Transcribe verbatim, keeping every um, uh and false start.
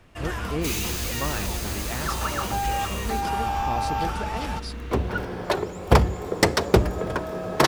Her age is mine for the asking. It makes it impossible to ask.